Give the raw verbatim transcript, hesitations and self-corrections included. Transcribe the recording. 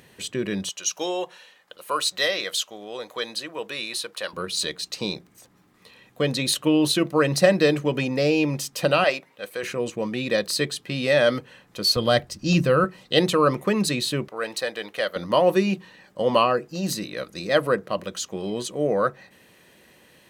students to school. The first day of school in Quincy will be September sixteenth. Quincy School Superintendent will be named tonight. Officials will meet at six p.m. to select either interim Quincy Superintendent Kevin Mulvey, Omar Easy of the Everett Public Schools, or